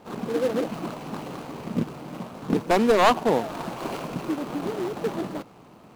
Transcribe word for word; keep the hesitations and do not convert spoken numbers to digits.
Están debajo.